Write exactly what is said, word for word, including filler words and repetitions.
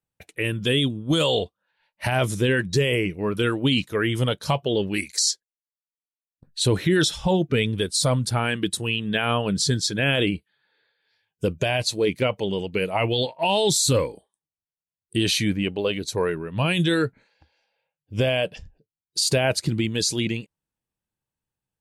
and they will have their day or their week or even a couple of weeks. So here's hoping that sometime between now and Cincinnati, the bats wake up a little bit. I will also issue the obligatory reminder that stats can be misleading.